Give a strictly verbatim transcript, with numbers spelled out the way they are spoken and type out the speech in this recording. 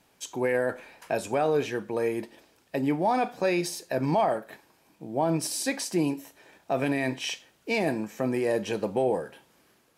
square as well as your blade, and you want to place a mark one sixteenth of an inch in from the edge of the board.